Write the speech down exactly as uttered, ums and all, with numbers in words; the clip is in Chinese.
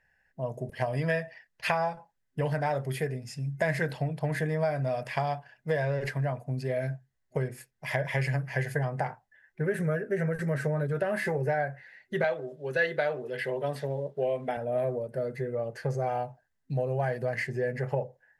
呃股票，因为它有很大的不确定性，但是同同时另外呢，它未来的成长空间会还还是很还是非常大。就为什么为什么这么说呢？就当时我在一百五，我在一百五的时候，刚从我买了我的这个特斯拉 Model Y 一段时间之后。